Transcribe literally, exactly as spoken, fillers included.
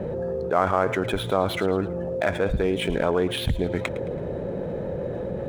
dihydrotestosterone, F S H and L H significant.